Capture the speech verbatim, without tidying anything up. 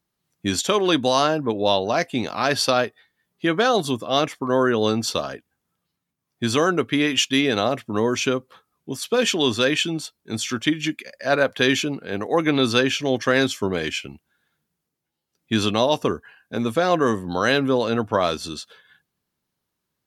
He is totally blind, but while lacking eyesight, he abounds with entrepreneurial insight. He's earned a P H D in entrepreneurship with specializations in strategic adaptation and organizational transformation. He is an author and the founder of Moranville Enterprises,